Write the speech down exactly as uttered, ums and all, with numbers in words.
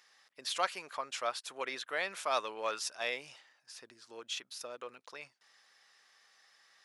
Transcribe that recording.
In striking contrast to what his grandfather was, eh? said his lordship sardonically.